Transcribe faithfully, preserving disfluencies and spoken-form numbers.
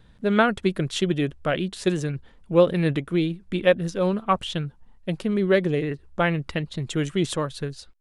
The amount to be contributed by each citizen will in a degree be at his own option and can be regulated by an attention to his resources.